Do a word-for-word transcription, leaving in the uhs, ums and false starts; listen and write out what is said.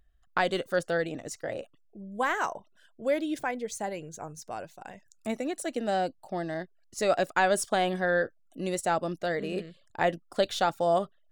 I did it for thirty and it was great. Wow. Where do you find your settings on Spotify? I think it's like in the corner. So if I was playing her newest album, thirty, mm-hmm. I'd click shuffle